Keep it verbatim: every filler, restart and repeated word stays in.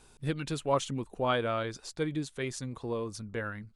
The hypnotist watched him with quiet eyes, studied his face and clothes and bearing.